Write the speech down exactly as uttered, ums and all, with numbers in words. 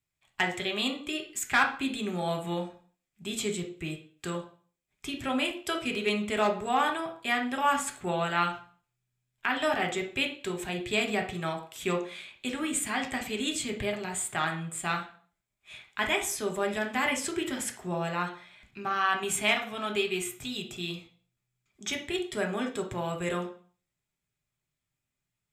Altrimenti scappi di nuovo, dice Geppetto. Ti prometto che diventerò buono e andrò a scuola. Allora Geppetto fa i piedi a Pinocchio e lui salta felice per la stanza. Adesso voglio andare subito a scuola, ma mi servono dei vestiti. Geppetto è molto povero.